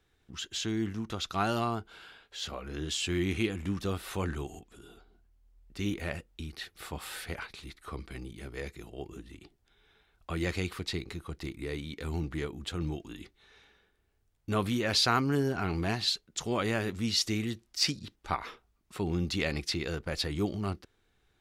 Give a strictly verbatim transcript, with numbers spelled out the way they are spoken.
søge Luther skræddere, således søge her Luther forlovet. Det er et forfærdeligt kompagni at være gerådet i, og jeg kan ikke fortænke Cordelia i, at hun bliver utålmodig. Når vi er samlet en masse, tror jeg, vi stille ti par, foruden de annekterede bataljoner,